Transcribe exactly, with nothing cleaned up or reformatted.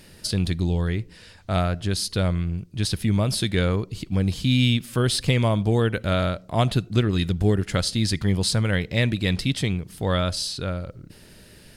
into glory. Uh, just um, just a few months ago, he, when he first came on board, uh, onto literally the board of trustees at Greenville Seminary, and began teaching for us uh,